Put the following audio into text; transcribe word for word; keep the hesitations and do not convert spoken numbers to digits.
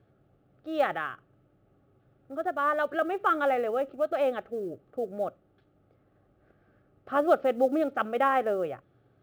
เกลียดอ่ะมันก็จะบ้าเราเราไม่ฟังอะไรเลยเว้ยคิดว่าตัวเองอ่ะถูกถูกหมดพาสเวิร์ด Facebook มันยังจำไม่ได้เลยอ่ะ